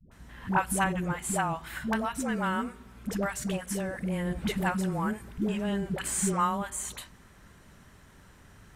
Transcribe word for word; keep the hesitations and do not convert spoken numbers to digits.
outside of myself. I lost my mom to breast cancer in two thousand one. Even the smallest